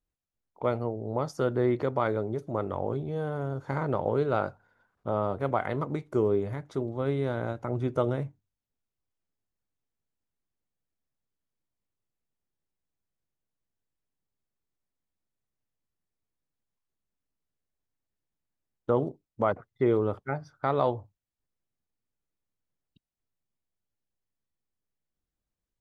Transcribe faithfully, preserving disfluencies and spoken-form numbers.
Quang Hùng Master D, cái bài gần nhất mà nổi ờ, khá nổi là ờ, cái bài Ánh mắt biết cười hát chung với ờ, Tăng Duy Tân ấy. Đúng, bài chiều là khá khá lâu.